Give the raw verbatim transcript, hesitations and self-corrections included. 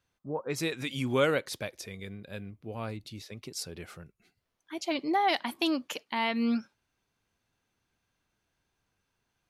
What is it that you were expecting, and, and why do you think it's so different? I don't know. I think um,